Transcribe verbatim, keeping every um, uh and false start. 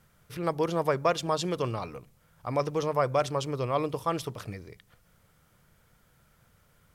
Φίλε, να μπορείς να βαϊμπάρεις μαζί με τον άλλον. Αν δεν μπορείς να βαϊμπάρεις μαζί με τον άλλον, το χάνεις το παιχνίδι.